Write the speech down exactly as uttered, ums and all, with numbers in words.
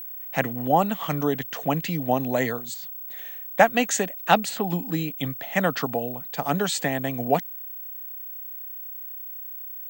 had one hundred twenty-one layers. That makes it absolutely impenetrable to understanding what